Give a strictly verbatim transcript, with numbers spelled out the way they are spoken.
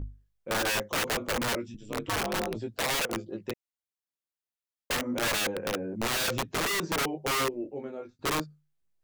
eh, colocantarına aracı dezoito anos e tal, ele tem é, é, maior de treze ou, ou, ou menor de treze.